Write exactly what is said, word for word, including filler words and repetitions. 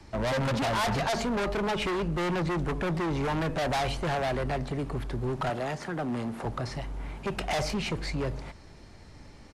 ਅੱਜ ਅਸੀਂ मोहतरमा शहीद बेनज़ीर भुट्टो के यौम पैदाइश के हवाले नाल जिहड़ी गुफ्तगू कर रहे हैं, साडा मेन फोकस है एक ऐसी शख्सियत